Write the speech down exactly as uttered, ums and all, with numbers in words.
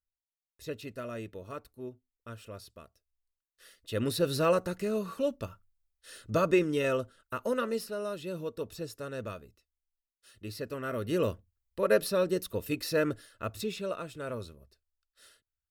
Přečitala ji pohádku a šla spát. Čemu se vzala takého chlopa? Babi měl a ona myslela, že ho to přestane bavit. Když se to narodilo, podepsal děcko fixem a přišel až na rozvod.